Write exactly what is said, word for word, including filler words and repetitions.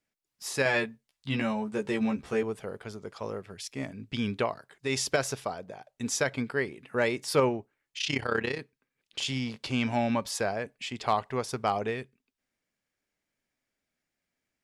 said, you know, that they wouldn't play with her because of the color of her skin being dark. They specified that in second grade, right? So she heard it. She came home upset. She talked to us about it.